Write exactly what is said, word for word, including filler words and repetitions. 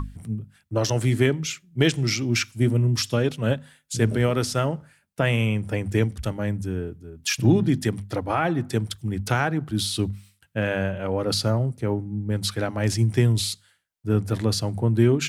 Nós não vivemos, mesmo os, os que vivem no mosteiro, não é? Sempre em oração, têm, têm tempo também de, de, de estudo e tempo de trabalho e tempo de comunitário, por isso uh, a oração, que é o momento se calhar mais intenso da relação com Deus,